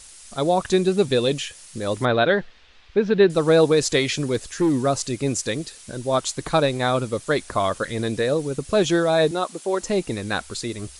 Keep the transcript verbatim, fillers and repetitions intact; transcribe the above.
I walked into the village, mailed my letter, visited the railway station with true rustic instinct, and watched the cutting out of a freight car for Annandale with a pleasure I had not before taken in that proceeding.